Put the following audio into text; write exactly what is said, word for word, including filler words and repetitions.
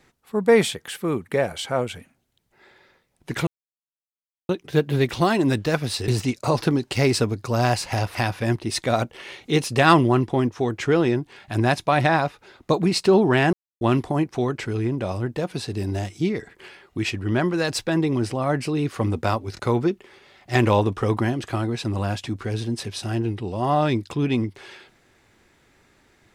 for basics, food, gas, housing. The, the decline in the deficit is the ultimate case of a glass half half empty, Scott. It's down one point four trillion dollars, and that's by half, but we still ran one point four trillion dollars deficit in that year. We should remember that spending was largely from the bout with COVID and all the programs Congress and the last two presidents have signed into law, including